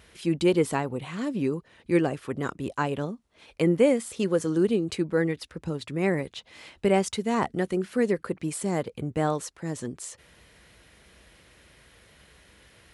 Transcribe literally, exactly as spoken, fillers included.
If you did as I would have you, your life would not be idle. In this he was alluding to Bernard's proposed marriage, but as to that nothing further could be said in Belle's presence.